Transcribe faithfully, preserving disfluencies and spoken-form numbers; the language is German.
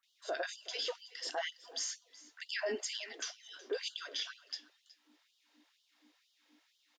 Veröffentlichung des Albums begann seine Tour durch Deutschland.